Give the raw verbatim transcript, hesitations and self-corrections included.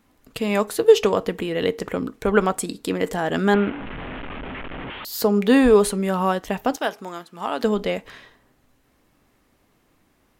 kan jag också förstå att det blir lite problematik i militären. Men som du och som jag har träffat väldigt många som har A D H D,